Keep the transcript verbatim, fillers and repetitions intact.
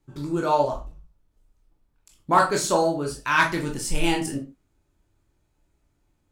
blew it all up. Marc Gasol was active with his hands and